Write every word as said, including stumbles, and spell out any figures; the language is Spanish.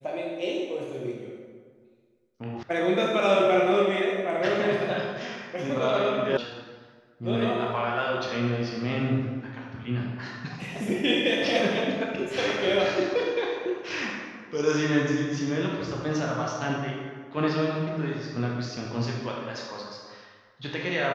¿Está bien él o estoy bien yo? Uf. Preguntas para, para no dormir, ¿eh? Para no dormir. Sí, para no dormir. No, no. Apagar la ducha y me dice, men, la cartulina. Sí. Pero si me, si, si me lo he puesto a pensar bastante, con eso mismo que tú dices, con la cuestión conceptual de las cosas. Yo te quería